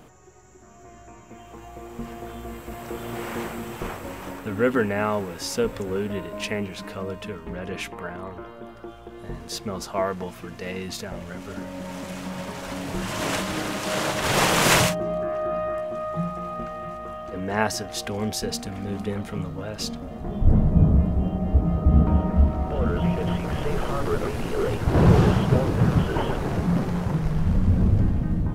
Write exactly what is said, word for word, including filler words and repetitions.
The river now was so polluted it changes color to a reddish brown and smells horrible for days downriver. A massive storm system moved in from the west. Waters shifting safe harbor immediately. Storm system.